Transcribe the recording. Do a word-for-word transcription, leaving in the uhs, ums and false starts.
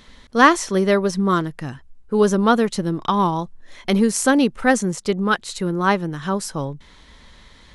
Lastly, there was Monica, who was a mother to them all, and whose sunny presence did much to enliven the household.